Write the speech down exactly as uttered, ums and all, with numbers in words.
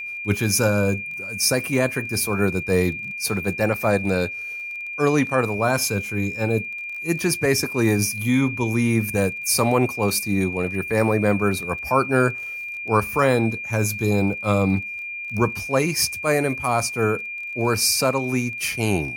which is a, a psychiatric disorder that they sort of identified in the early part of the last century. And it, it just basically is you believe that someone close to you, one of your family members or a partner or a friend, has been um, replaced by an imposter or subtly changed.